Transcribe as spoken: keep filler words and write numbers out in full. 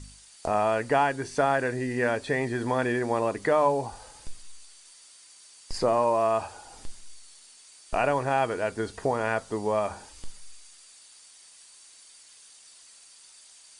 Uh, guy decided he uh, changed his mind. He didn't want to let it go. So uh, I don't have it at this point. I have to uh,